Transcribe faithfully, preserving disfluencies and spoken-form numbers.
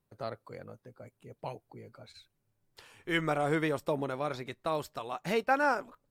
tarkkoja noiden kaikkien paukkujen kanssa. Ymmärrän hyvin, jos tommonen varsinkin taustalla. Hei, tänään